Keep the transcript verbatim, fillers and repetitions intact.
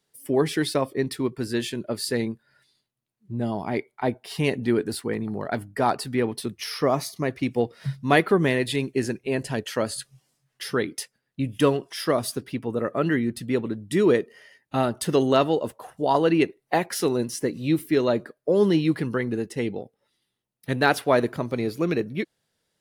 force yourself into a position of saying, no, I, I can't do it this way anymore. I've got to be able to trust my people. Micromanaging is an antitrust trait. You don't trust the people that are under you to be able to do it uh, to the level of quality and excellence that you feel like only you can bring to the table. And that's why the company is limited. You,